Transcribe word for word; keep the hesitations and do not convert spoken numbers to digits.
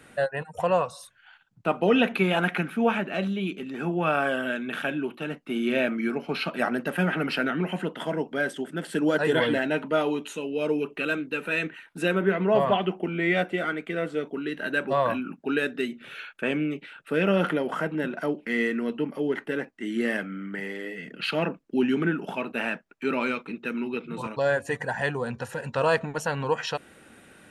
يعني وخلاص. طب بقول لك ايه، انا كان في واحد قال لي اللي هو نخلوا ثلاث ايام يروحوا ش... يعني انت فاهم احنا مش هنعملوا حفله تخرج بس، وفي نفس الوقت ايوه ايوه. رحله هناك بقى ويتصوروا والكلام ده، فاهم؟ زي ما بيعملوها في اه بعض الكليات يعني كده، زي كليه اداب اه والكليات دي، فاهمني؟ فايه رايك لو خدنا الأو... اه نودهم اول ثلاث ايام اه شرم، واليومين الاخر دهب؟ ايه رايك انت من وجهه نظرك؟ والله فكره حلوه. انت ف... انت رايك مثلا نروح شرم